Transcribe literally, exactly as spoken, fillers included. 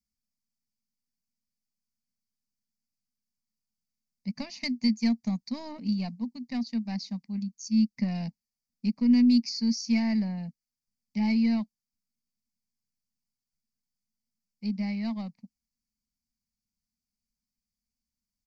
Mais comme je viens de te dire tantôt, il y a beaucoup de perturbations politiques, euh, économiques, sociales. euh, d'ailleurs, et d'ailleurs, euh, pour-